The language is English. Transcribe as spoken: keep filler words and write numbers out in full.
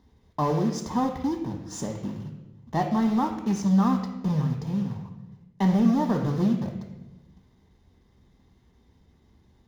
"Always tell people," said he, "that my luck is not in my tail, and they never believe it."